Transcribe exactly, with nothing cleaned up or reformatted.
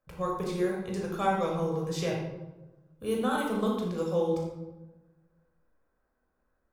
pork bajir into the cargo hold of the ship. We had not even looked into the hold.